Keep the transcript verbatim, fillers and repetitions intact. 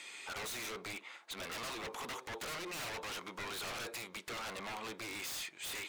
Hrozí, že by sme nemali v obchodoch potraviny, alebo že by boli zavretí v bytoch a nemohli by ísť si